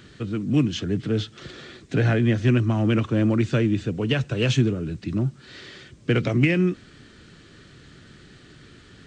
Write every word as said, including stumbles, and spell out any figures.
Entonces, bueno, se lee tres, tres alineaciones más o menos que memoriza y dice, pues ya está, ya soy del Atleti, ¿no? Pero también